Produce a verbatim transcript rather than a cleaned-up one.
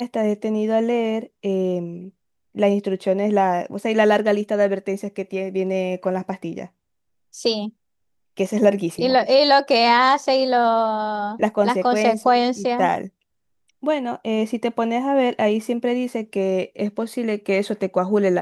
Está detenido a leer em, las instrucciones, la, o sea, y la larga lista de advertencias que tiene, viene con las pastillas, Sí. que ese es Y lo, larguísimo. y lo que hace y lo, Las las consecuencias y consecuencias. tal. Bueno, eh, si te pones a ver, ahí siempre dice que es posible que eso te coagule